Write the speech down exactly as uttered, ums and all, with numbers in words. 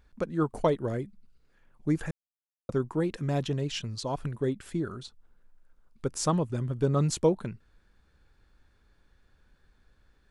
But you're quite right. We've had rather great imaginations, often great fears, but some of them have been unspoken.